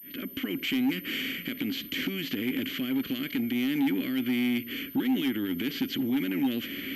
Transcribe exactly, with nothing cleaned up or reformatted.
approaching happens Tuesday at five o'clock. And Deanne, you are the ringleader of this. It's Women in Wealth.